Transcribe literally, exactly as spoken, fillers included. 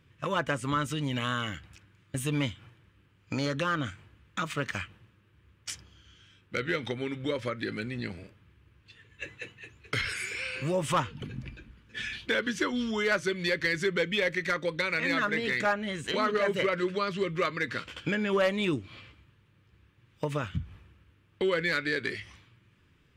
e watasman so nyina ese me me Ghana Africa baby enkomo no bu afa de mani nye ho wofa da bi se wuwe asem ne kan se baby akeka ko Ghana ne Africa wa wa ofura de obu anso oduru America me me wani o over o wani ade de